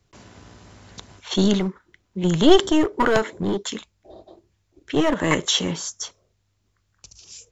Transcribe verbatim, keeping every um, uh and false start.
Фильм «Великий уравнитель». Первая часть.